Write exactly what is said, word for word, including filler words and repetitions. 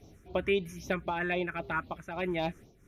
Kapatid, isang paalay nakatapak sa kanya.